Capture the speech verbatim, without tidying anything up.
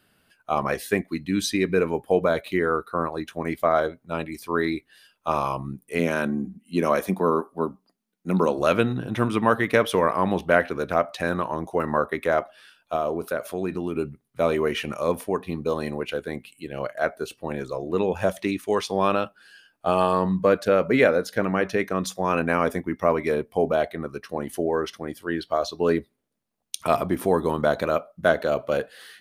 Um, I think we do see a bit of a pullback here, currently twenty-five ninety-three. Um, and, you know, I think we're, we're number eleven in terms of market cap. So we're almost back to the top ten on CoinMarketCap uh, with that fully diluted valuation of fourteen billion, which I think, you know, at this point is a little hefty for Solana. Um, but, uh, but yeah, that's kind of my take on Solana. Now I think we probably get a pullback into the twenty-fours, twenty-threes possibly, uh, before going back it up, back up. But